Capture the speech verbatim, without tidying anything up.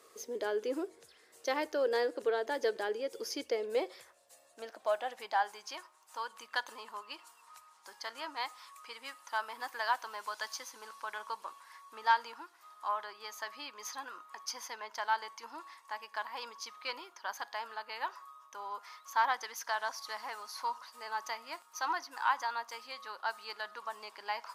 इसमें डाल दी हूँ। चाहे तो नारियल का बुरादा जब डालिए तो उसी टाइम में मिल्क पाउडर भी डाल दीजिए, तो दिक्कत नहीं होगी। तो चलिए, मैं फिर भी थोड़ा मेहनत लगा तो मैं बहुत अच्छे से मिल्क पाउडर को मिला ली हूँ और ये सभी मिश्रण अच्छे से मैं चला लेती हूँ ताकि कढ़ाई में चिपके नहीं, थोड़ा सा टाइम लगेगा। तो सारा जब इसका रस जो है वो सोख लेना चाहिए, समझ में आ जाना चाहिए जो अब ये लड्डू बनने के लायक